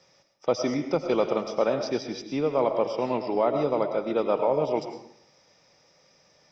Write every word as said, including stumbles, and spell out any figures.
Facilita fer la transferència assistida de la persona usuària de la cadira de rodes als